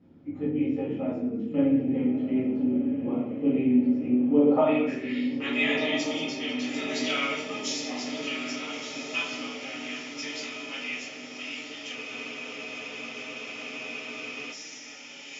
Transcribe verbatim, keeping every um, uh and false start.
It could be socializing with friends again to be able to work fully and to see work colleagues. And the idea is for you to be able to fill this job as much as possible during this time. That's what the idea is. Seriously, ideas.